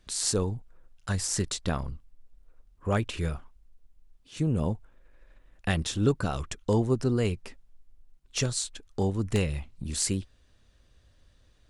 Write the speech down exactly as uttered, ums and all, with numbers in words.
So I sit down, right here, you know, and look out over the lake. Just over there, you see.